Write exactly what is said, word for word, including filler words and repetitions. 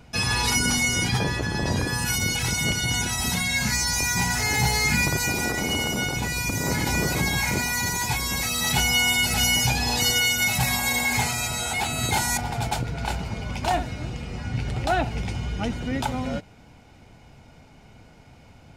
High speed.